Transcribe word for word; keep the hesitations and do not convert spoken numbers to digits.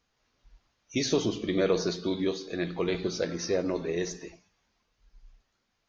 Hizo sus primeros estudios en el Colegio Salesiano de Este.